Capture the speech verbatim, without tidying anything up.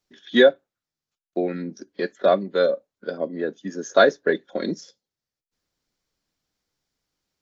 vier. Und jetzt sagen wir, wir haben ja diese Size Breakpoints.